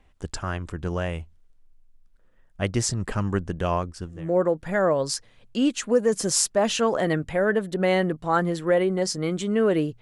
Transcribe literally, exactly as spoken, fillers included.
the time for delay. I disencumbered the dogs of their mortal perils, each with its especial and imperative demand upon his readiness and ingenuity